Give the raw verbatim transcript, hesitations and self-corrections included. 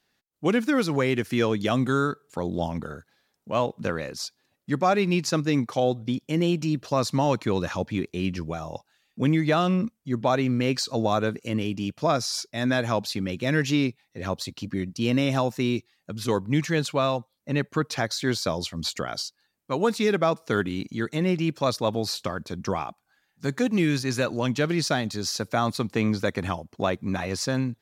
What if there was a way to feel younger for longer? Well, there is. Your body needs something called the N A D plus molecule to help you age well. When you're young, your body makes a lot of N A D plus, and that helps you make energy. It helps you keep your D N A healthy, absorb nutrients well, and it protects your cells from stress. But once you hit about thirty, your N A D plus levels start to drop. The good news is that longevity scientists have found some things that can help, like niacin,